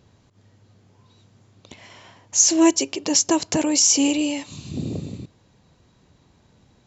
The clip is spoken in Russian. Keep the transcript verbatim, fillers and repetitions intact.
сватики до ста второй серии